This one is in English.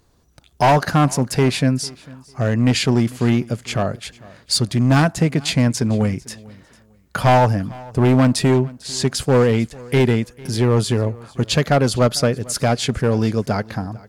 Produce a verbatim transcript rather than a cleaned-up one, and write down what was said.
All consultations are initially free of charge, so do not take a chance and wait. Call him, three one two, six four eight, eight eight zero zero, or check out his website at scott shapiro legal dot com.